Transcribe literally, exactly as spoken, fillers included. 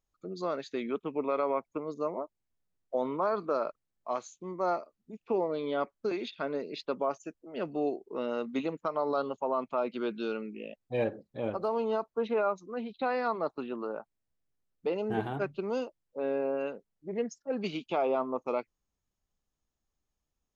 baktığımız zaman işte YouTuber'lara baktığımız zaman onlar da aslında birçoğunun yaptığı iş hani işte bahsettim ya bu e, bilim kanallarını falan takip ediyorum diye. Evet, evet. Adamın yaptığı şey aslında hikaye anlatıcılığı. Benim Aha. dikkatimi e, bilimsel bir hikaye anlatarak